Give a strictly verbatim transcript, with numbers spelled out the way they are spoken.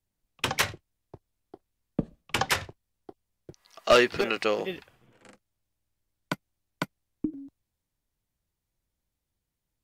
Open the door.